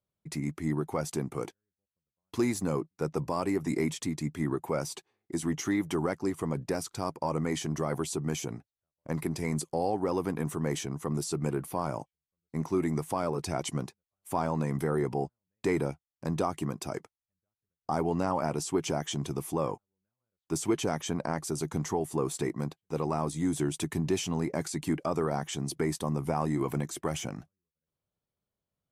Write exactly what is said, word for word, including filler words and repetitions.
H T T P request input. Please note that the body of the H T T P request is retrieved directly from a desktop automation driver submission and contains all relevant information from the submitted file, including the file attachment, file name variable, data, and document type. I will now add a switch action to the flow. The switch action acts as a control flow statement that allows users to conditionally execute other actions based on the value of an expression.